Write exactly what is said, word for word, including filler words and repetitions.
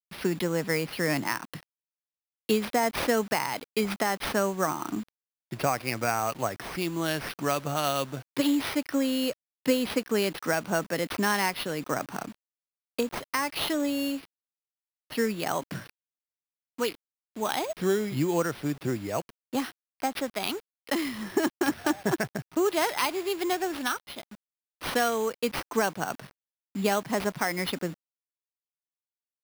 food delivery through an app. Is that so bad? Is that so wrong? You're talking about like Seamless, Grubhub? Basically, basically it's Grubhub, but it's not actually Grubhub. It's actually through Yelp. Wait, what? Through, you order food through Yelp? Yeah. That's a thing? Who does? I didn't even know there was an option. So it's Grubhub. Yelp has a partnership with